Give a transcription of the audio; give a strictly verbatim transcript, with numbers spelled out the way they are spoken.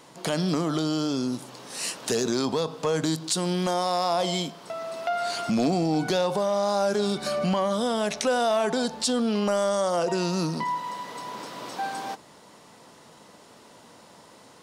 కన్నులు తెరువపడుచున్నాయి, మూగవారు మాట్లాడుచున్నారు.